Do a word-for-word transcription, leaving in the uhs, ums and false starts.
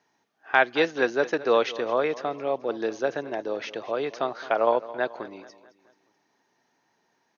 هرگز لذت داشته‌هایتان را با لذت نداشته‌هایتان خراب نکنید.